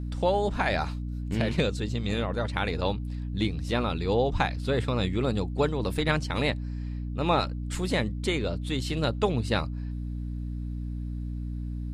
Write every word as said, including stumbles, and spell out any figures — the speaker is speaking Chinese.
脱欧派啊，在这个最新民调调查里头领先了留欧派，所以说呢，舆论就关注的非常强烈。那么出现这个最新的动向。